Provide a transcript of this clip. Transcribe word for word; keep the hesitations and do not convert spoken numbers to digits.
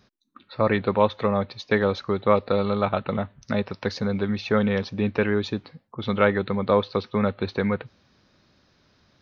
Sarituba astronautist tegelaskujud vaatajale lähedale, näidatakse nende missioonieelseid intervjuusid, kus nad räägivad oma taustast, tunnetest ja mõtetest.